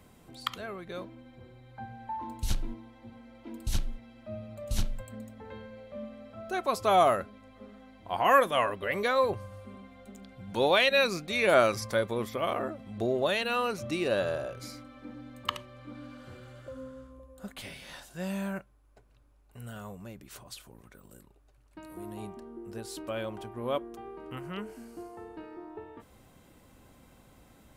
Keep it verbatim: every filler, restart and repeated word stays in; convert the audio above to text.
There we go. Typo Star! Ahoy there, gringo! Buenos dias, Typo Star. Buenos dias. Okay, there. Now, maybe fast forward a little. We need this biome to grow up. Mm-hmm.